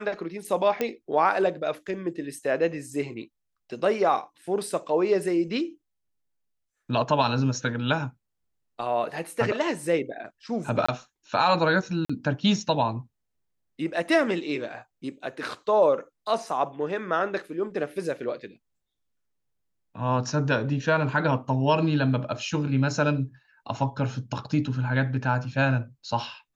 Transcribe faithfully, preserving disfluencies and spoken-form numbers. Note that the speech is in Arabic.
عندك روتين صباحي وعقلك بقى في قمة الاستعداد الذهني، تضيع فرصة قوية زي دي؟ لا طبعا لازم استغلها. اه هبقى هتستغلها ازاي بقى؟ شوف هبقى بقى، في اعلى درجات التركيز طبعا. يبقى تعمل ايه بقى؟ يبقى تختار اصعب مهمة عندك في اليوم تنفذها في الوقت ده. اه تصدق دي فعلا حاجة هتطورني لما ابقى في شغلي مثلا، افكر في التخطيط وفي الحاجات بتاعتي، فعلا صح.